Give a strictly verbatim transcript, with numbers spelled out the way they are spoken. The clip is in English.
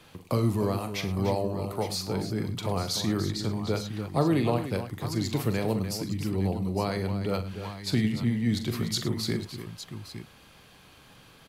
overarching role across the, the entire series, and uh, I really like that because there's different elements that you do along the way, and uh, so you, you use different skill sets.